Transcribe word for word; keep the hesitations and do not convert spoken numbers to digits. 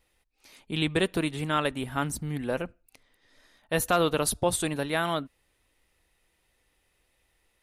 Il libretto originale di Hans Müller è stato trasposto in italiano